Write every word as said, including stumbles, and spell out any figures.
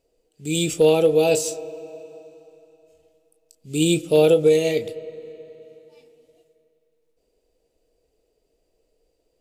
B for bus. B for bed.